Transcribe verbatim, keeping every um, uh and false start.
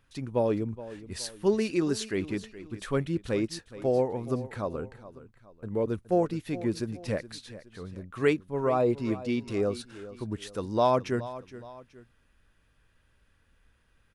volume is fully illustrated with twenty plates, four of them colored, and more than forty figures in the text, showing the great variety of details from which the larger